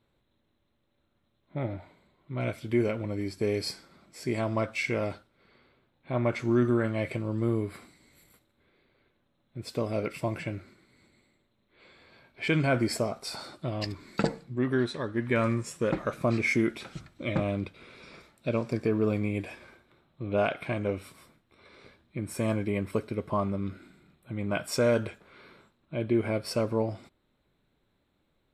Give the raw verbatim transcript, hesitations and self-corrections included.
Huh. Might have to do that one of these days. See how much uh, how much Rugering I can remove and still have it function. I shouldn't have these thoughts. Um, Rugers are good guns that are fun to shoot, and I don't think they really need that kind of insanity inflicted upon them. I mean, that said, I do have several